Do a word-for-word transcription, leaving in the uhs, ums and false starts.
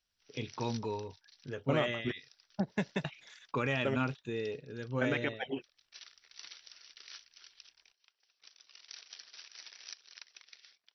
el Congo, después bueno, Corea del Norte, después...